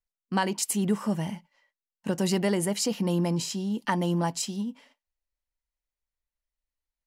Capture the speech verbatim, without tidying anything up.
maličcí duchové, protože byli ze všech nejmenší a nejmladší,